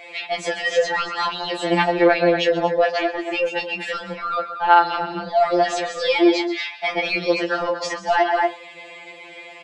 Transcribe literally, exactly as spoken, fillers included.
And so this is around not using how you write your journal, what type of things make you feel more, um, more or less resilient and able to cope with what